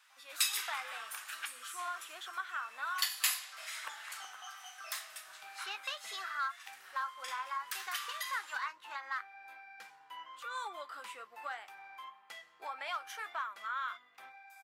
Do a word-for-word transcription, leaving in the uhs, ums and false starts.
学新本领，你说学什么好呢？学飞行好，老虎来了，飞到天上就安全了。这我可学不会，我没有翅膀啊。